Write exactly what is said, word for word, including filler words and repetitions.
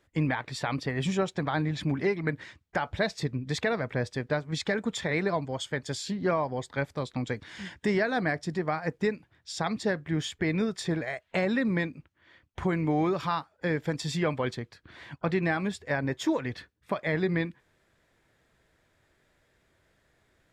en mærkelig samtale. Jeg synes også, den var en lille smule ækel, men der er plads til den. Det skal der være plads til. Der, vi skal kunne tale om vores fantasier og vores drifter og sådan nogle ting. Mm. Det jeg lader mærke til, det var, at den samtale blev spændet til, at alle mænd på en måde har øh, fantasier om voldtægt. Og det nærmest er naturligt for alle mænd